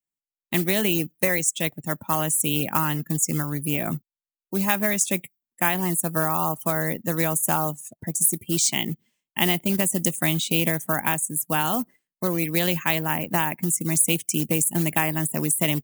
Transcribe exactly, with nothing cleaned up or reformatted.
and really very strict with our policy on consumer review. We have very strict guidelines overall for the real self participation. And I think that's a differentiator for us as well, where we really highlight that consumer safety based on the guidelines that we set in